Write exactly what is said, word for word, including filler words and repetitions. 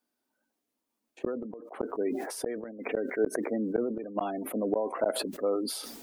She read the book quickly, savoring the character as it came vividly to mind from the well-crafted prose.